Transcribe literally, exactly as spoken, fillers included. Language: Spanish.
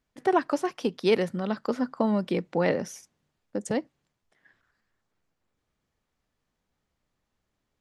Estas las cosas que quieres, no las cosas como que puedes. ¿Cachai?